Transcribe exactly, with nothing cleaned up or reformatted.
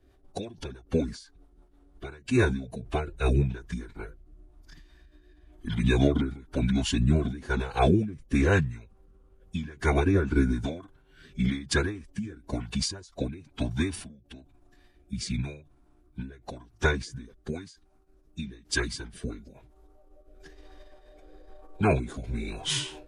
Córtala, pues. ¿Para qué ha de ocupar aún la tierra? El viñador le respondió: Señor, déjala aún este año, y la cavaré alrededor, y le echaré estiércol, quizás con esto dé fruto, y si no, la cortáis después y la echáis al fuego. No, hijos míos,